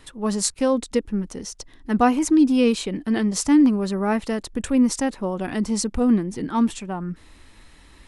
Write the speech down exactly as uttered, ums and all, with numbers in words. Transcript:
was a skilled diplomatist, and by his mediation an understanding was arrived at between the stadholder and his opponent in Amsterdam.